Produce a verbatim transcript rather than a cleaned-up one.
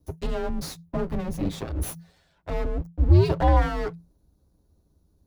and organizations. Um, we are